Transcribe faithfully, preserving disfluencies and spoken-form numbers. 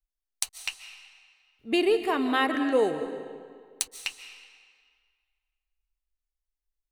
Birika mar lowo.